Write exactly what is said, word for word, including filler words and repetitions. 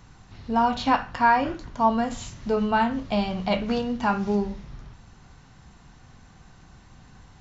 Lau Chiap Khai Thomas Dunman and Edwin Thumboo